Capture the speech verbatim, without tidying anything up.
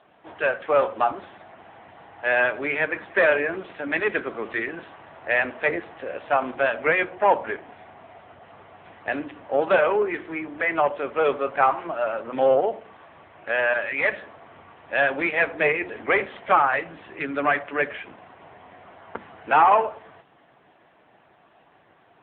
After twelve months, uh, we have experienced many difficulties and faced uh, some uh, grave problems. And although if we may not have overcome uh, them all, uh, yet uh, we have made great strides in the right direction. Now,